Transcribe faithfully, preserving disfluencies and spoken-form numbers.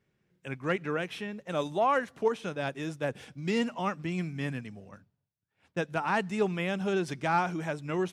in a great direction. And a large portion of that is that men aren't being men anymore. That the ideal manhood is a guy who has no